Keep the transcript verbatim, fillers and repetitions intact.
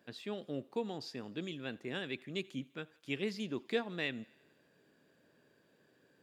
ont commencé en deux mille vingt et un avec une équipe qui réside au cœur même